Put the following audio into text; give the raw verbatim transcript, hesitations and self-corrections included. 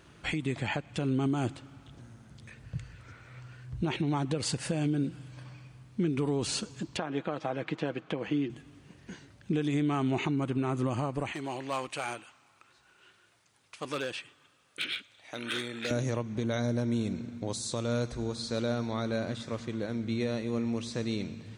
توحيدك حتى الممات. نحن مع الدرس الثامن من دروس التعليقات على كتاب التوحيد للإمام محمد بن عبد الوهاب رحمه الله تعالى. تفضل يا شيخ. الحمد لله رب العالمين، والصلاة والسلام على أشرف الأنبياء والمرسلين